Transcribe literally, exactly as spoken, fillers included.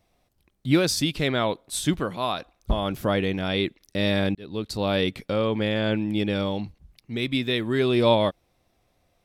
U S C came out super hot on Friday night, and it looked like, oh man, you know, maybe they really are